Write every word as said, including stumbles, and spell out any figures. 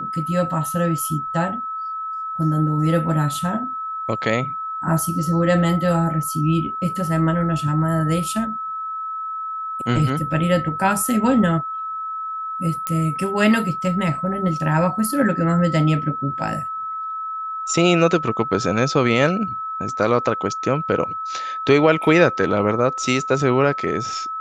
que te iba a pasar a visitar cuando anduviera por allá. Ok, Así que seguramente vas a recibir esta semana una llamada de ella, ujú. este, para ir a tu casa. Y bueno, este, qué bueno que estés mejor en el trabajo. Eso era lo que más me tenía preocupada. Sí, no te preocupes, en eso bien. Está la otra cuestión, pero tú igual cuídate, la verdad, sí estás segura que es